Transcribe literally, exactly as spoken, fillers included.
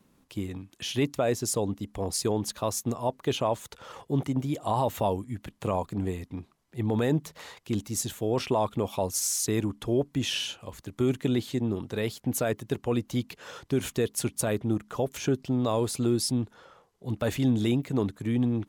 gehen. Schrittweise sollen die Pensionskassen abgeschafft und in die A H V übertragen werden. Im Moment gilt dieser Vorschlag noch als sehr utopisch. Auf der bürgerlichen und rechten Seite der Politik dürfte er zurzeit nur Kopfschütteln auslösen. Und bei vielen Linken und Grünen